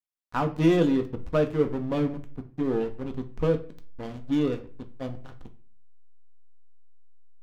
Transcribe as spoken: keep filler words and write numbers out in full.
How dearly is the pleasure of a moment procured when it is purchased by years of spent happiness!